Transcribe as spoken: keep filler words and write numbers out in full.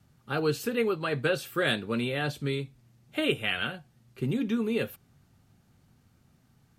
I was sitting with my best friend when he asked me, "Hey, Hannah, can you do me a favor?"